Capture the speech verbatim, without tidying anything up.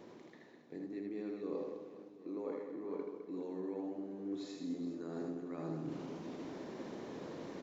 Bendemeer Lloyd Road, Lorong Sinaran.